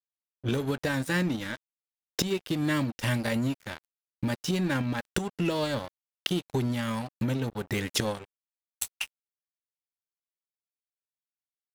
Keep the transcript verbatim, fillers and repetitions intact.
Lobo Tanzania tye ki nam Tanganyika ma tye nam matut loyo ki kunyaw me lobo del Col.